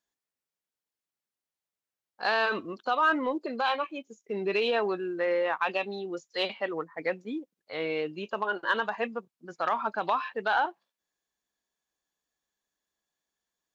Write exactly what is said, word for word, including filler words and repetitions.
آم، طبعا ممكن بقى ناحية اسكندرية والعجمي والساحل والحاجات دي. آه، دي طبعا أنا بحب بصراحة كبحر بقى.